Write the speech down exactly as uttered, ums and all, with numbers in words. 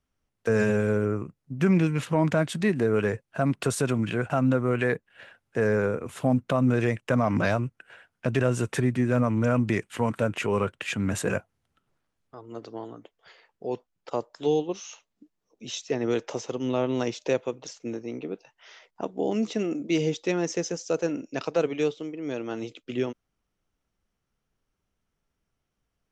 Ee, Dümdüz bir frontendçi değil de böyle hem tasarımcı hem de böyle e, fonttan ve renkten anlayan, e, biraz da üç D'den anlayan bir frontendçi olarak düşün mesela. Anladım, anladım. O tatlı olur. İşte yani böyle tasarımlarınla işte yapabilirsin dediğin gibi de. Ha, bu onun için bir H T M L C S S zaten ne kadar biliyorsun bilmiyorum. Yani hiç biliyorum.